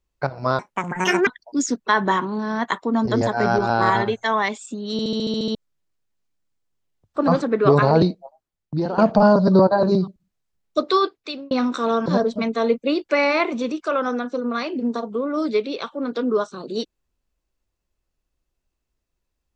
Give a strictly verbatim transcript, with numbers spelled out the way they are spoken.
Kang Mak. Kang Mak. Aku suka banget. Aku nonton iya. sampai dua kali, tau gak sih? Aku nonton oh, sampai dua, dua kali. kali. Biar apa kedua kali? Aku tuh tim yang kalau oh. harus mentally prepare. Jadi kalau nonton film lain bentar dulu. Jadi aku nonton dua kali.